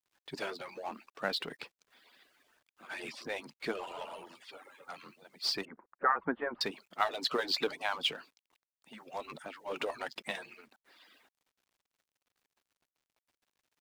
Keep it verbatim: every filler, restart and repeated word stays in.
two thousand one, Prestwick. I think of, um, let me see, Gareth McGinty, Ireland's greatest living amateur. He won at Royal Dornoch in